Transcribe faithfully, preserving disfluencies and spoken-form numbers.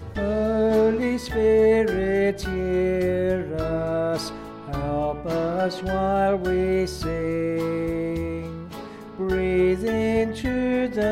Holy Spirit, hear us, help us while we sing. Breathe into the